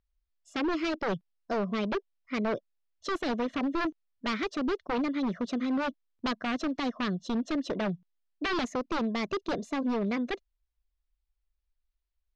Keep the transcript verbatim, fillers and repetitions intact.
sáu mươi hai tuổi, ở Hoài Đức, Hà Nội. Chia sẻ với phóng viên, bà Hát cho biết cuối năm hai nghìn không trăm hai mươi, bà có trong tay khoảng chín trăm triệu đồng. Đây là số tiền bà tiết kiệm sau nhiều năm vất